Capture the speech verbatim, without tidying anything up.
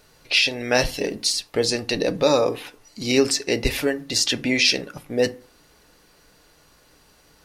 Prediction methods presented above yields a different distribution of mid